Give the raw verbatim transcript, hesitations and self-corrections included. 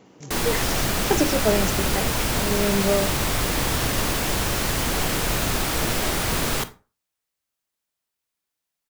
What's actually falling asleep like? I remember.